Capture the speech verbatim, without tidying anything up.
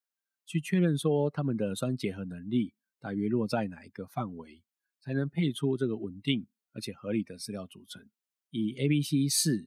去确认说它们的酸结合能力大约落在哪一个范围，才能配出这个稳定而且合理的饲料组成。以 A B C 四